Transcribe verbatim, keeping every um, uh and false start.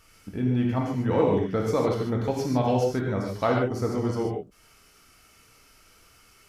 in die Kampf um die Euroleague-Plätze, aber ich würde mir trotzdem mal rauspicken. Also Freiburg ist ja sowieso